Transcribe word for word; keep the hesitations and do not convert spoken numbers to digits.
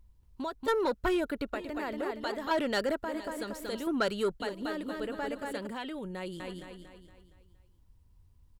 మొత్తం ముప్పై ఒకటి పట్టణాల్లో పదహారు నగరపాలక సంస్థలు మరియు పద్నాలుగు పురపాలక సంఘాలు ఉన్నాయి.